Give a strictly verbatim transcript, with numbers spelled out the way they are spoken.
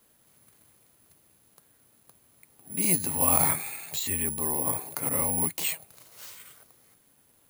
би два серебро караоке.